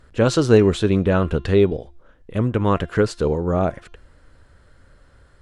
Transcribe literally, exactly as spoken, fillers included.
Just as they were sitting down to table, M. de Monte Cristo arrived.